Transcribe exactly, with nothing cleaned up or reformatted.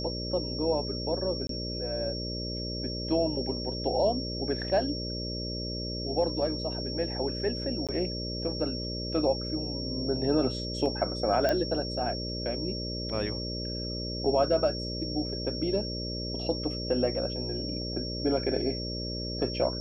بطه من جوه وبالبره بال بالثوم وبالبرتقال وبالخل، وبرضه ايوه صح بالملح والفلفل، وايه تفضل تدعك فيهم من هنا للصبح مثلا على الاقل ثلاث ساعات، فاهمني؟ ايوه. وبعدها بقى تسيبه في التتبيله وتحطه في الثلاجه عشان التتبيله كده ايه تتشرب.